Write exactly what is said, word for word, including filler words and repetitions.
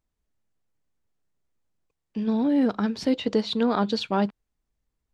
No, I'm so traditional. I'll just ride